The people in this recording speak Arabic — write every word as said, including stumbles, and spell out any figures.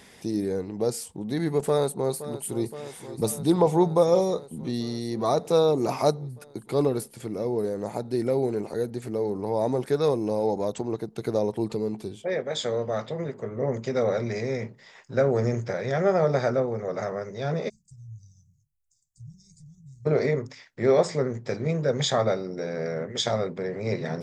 كتير يعني. بس ودي بيبقى فيها اسمها اسمه ثري. بس دي المفروض بقى بيبعتها لحد كولرست في الاول، يعني حد يلون الحاجات دي في الاول، اللي هو عمل كده ولا هو بعتهم لك انت كده على طول تمنتج؟ ايه يا باشا، هو بعتهم لي كلهم كده وقال لي ايه، لون انت. يعني انا ولا هلون ولا همن يعني ايه. بيقولوا ايه، بيقولوا اصلا التلوين ده مش على ال- مش على البريمير يعني.